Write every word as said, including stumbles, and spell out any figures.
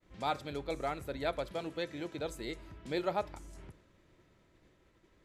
मार्च में local brand सरिया पचपन रुपए किलो की दर से मिल रहा था।